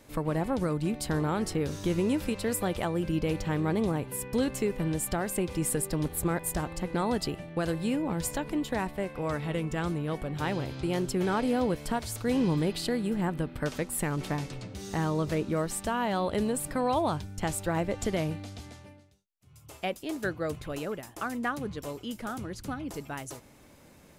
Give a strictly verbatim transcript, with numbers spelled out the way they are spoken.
for whatever road you turn onto, giving you features like L E D daytime running lights, Bluetooth, and the Star Safety System with Smart Stop technology. Whether you are stuck in traffic or heading down the open highway, the Entune Audio with touchscreen will make sure you have the perfect soundtrack. Elevate your style in this Corolla. Test drive it today. At Inver Grove Toyota, our knowledgeable e-commerce client advisor